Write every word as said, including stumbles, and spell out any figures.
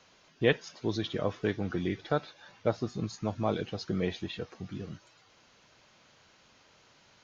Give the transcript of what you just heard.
Jetzt, wo sich die Aufregung gelegt hat, lasst es uns noch mal etwas gemächlicher probieren.